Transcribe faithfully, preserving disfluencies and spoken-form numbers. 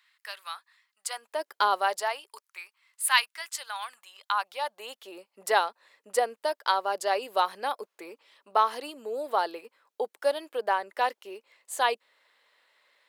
ਕਰਵਾਂ, ਜਨਤਕ ਆਵਾਜਾਈ ਉੱਤੇ ਸਾਈਕਲ ਚੱਲਾਉਣ ਦੀ ਆਗਿਆ ਦੇ ਕੇ ਜਾਂ ਜਨਤਕ ਆਵਾਜਾਈ ਵਾਹਨਾਂ ਉੱਤੇ ਬਾਹਰੀ ਮੋਹ ਵਾਲੇ ਉਪਕਰਨ ਪ੍ਰਦਾਨ ਕਰਕੇ ਸਾਈਕਲ